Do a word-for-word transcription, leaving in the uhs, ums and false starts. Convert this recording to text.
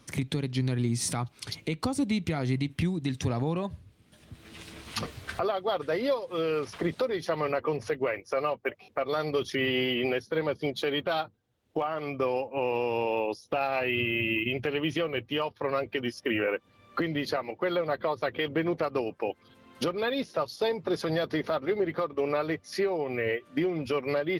scrittore generalista. E cosa ti piace di più del tuo lavoro? Allora, guarda, io eh, scrittore diciamo è una conseguenza, no? Perché parlandoci in estrema sincerità, quando oh, stai in televisione ti offrono anche di scrivere, quindi diciamo quella è una cosa che è venuta dopo. Giornalista ho sempre sognato di farlo. Io mi ricordo una lezione di un giornalista